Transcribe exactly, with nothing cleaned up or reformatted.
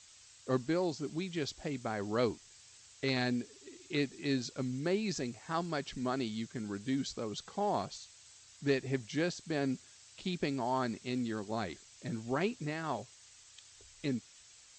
are bills that we just pay by rote. And it is amazing how much money you can reduce those costs that have just been keeping on in your life. And right now, in